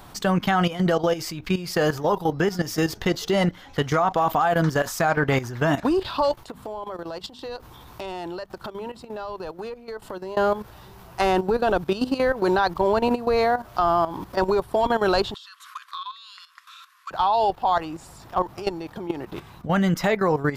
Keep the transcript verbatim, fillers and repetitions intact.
Stone County N double A C P says local businesses pitched in to drop off items at Saturday's event. We hope to form a relationship and let the community know that we're here for them and we're going to be here. We're not going anywhere, um, and we're forming relationships with all, with all parties in the community. One integral reason